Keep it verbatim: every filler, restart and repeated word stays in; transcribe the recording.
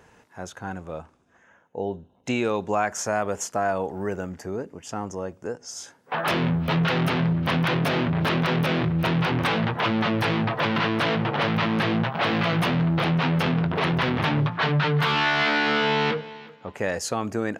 Has kind of a old Dio Black Sabbath style rhythm to it, which sounds like this. Okay, so I'm doing